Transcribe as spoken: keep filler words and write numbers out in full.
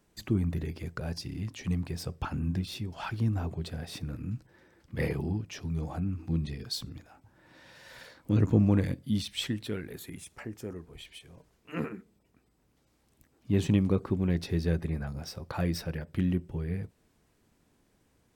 그리스도인들에게까지 주님께서 반드시 확인하고자 하시는 매우 중요한 문제였습니다. 오늘 본문의 이십칠 절에서 이십팔 절을 보십시오. 예수님과 그분의 제자들이 나가서 가이사랴 빌립보에